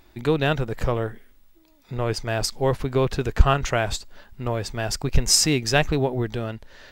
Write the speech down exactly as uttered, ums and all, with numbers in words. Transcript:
we go down to the color noise mask, or if we go to the contrast noise mask, we can see exactly what we're doing.